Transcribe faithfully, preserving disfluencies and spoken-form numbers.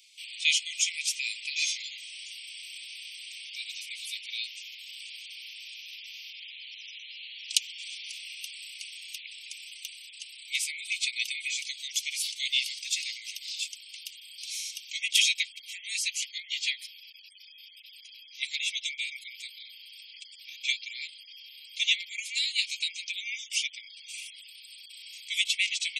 Ciężko utrzymać ten telefon. Dajmy do niego zakręt. Niesamowicie, no i tam bierze to około czterysta koni i faktycznie tak może być. Powiem Ci, że tak próbuję sobie przypomnieć, jak jechaliśmy tą B M ką tego Piotra, to nie ma porównania, to tamten to był młodszy tym. Powiedzcie, miałem jeszcze